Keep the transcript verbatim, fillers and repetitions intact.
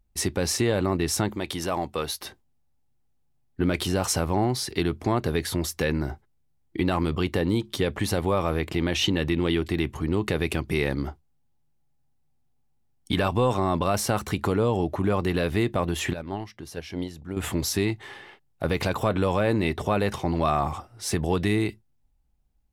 C'est passé à l'un des cinq maquisards en poste. Le maquisard s'avance et le pointe avec son Sten, une arme britannique qui a plus à voir avec les machines à dénoyauter les pruneaux qu'avec un P M. Il arbore un brassard tricolore aux couleurs délavées par-dessus la manche de sa chemise bleue foncée, avec la croix de Lorraine et trois lettres en noir. C'est brodé